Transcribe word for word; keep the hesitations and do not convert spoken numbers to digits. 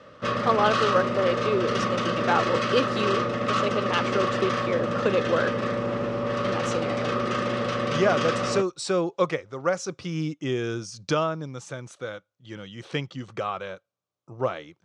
A lot of the work that I do is thinking about, well, if you, it's like a natural tweak here, could it work in that scenario? Yeah, that's so so okay, the recipe is done in the sense that, you know, you think you've got it right.